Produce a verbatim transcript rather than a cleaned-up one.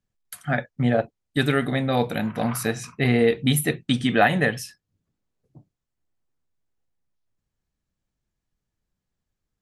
A ver, mira, yo te recomiendo otra entonces. Eh, ¿viste Peaky Blinders?